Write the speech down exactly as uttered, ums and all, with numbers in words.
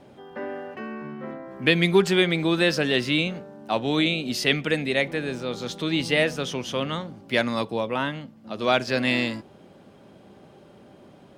Benvinguts i benvingudes a llegir avui i sempre en directe des dels estudis Gest de Solsona, piano de Cua Blanc, Eduard Gené